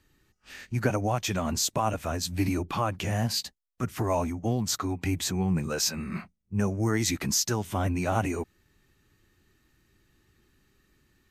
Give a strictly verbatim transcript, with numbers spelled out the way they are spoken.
You gotta watch it on Spotify's video podcast. But for all you old school peeps who only listen, no worries, you can still find the audio.